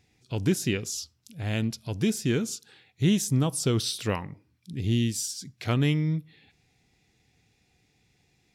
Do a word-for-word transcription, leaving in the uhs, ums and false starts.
Odysseus. And Odysseus, he's not so strong. He's cunning.